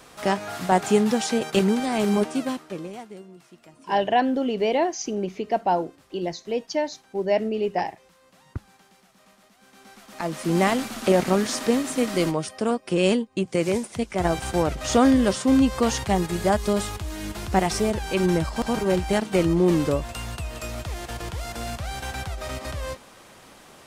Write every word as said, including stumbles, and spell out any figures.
batiéndose en una emotiva pelea de unificación. El ram d'olivera significa pau y las flechas poder militar. Al final, Errol Spence demostró que él y Terence Crawford son los únicos candidatos para ser el mejor welter del mundo.